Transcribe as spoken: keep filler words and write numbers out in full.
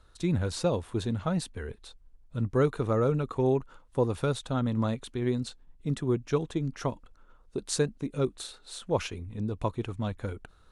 Jean herself was in high spirits, and broke of her own accord, for the first time in my experience, into a jolting trot that sent the oats swashing in the pocket of my coat.